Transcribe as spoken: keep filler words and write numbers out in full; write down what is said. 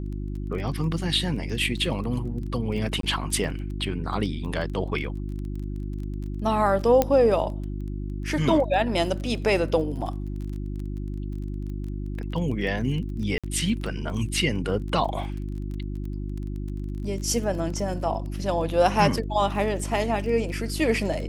柳杨分布在现在哪个区？这种动物动物应该挺常见，就哪里应该都会有。哪儿都会有，是动物园里面的必备的动物吗？嗯、动物园也基本能见得到。也基本能见得到，不行，我觉得还最重要的还是猜一下这个影视剧是哪